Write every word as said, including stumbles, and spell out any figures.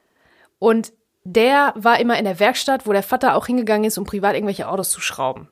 Und der war immer in der Werkstatt, wo der Vater auch hingegangen ist, um privat irgendwelche Autos zu schrauben.